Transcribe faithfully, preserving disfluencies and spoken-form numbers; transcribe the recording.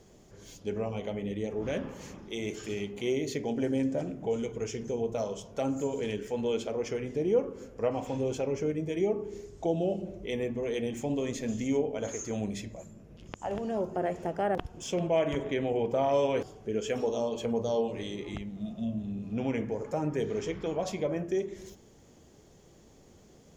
del programa de Caminería Rural, este, que se complementan con los proyectos votados tanto en el Fondo de Desarrollo del Interior, programa Fondo de Desarrollo del Interior, como en el, en el Fondo de Incentivo a la Gestión Municipal. ¿Algunos para destacar? Son varios que hemos votado, pero se han votado, se han votado eh, un número importante de proyectos, básicamente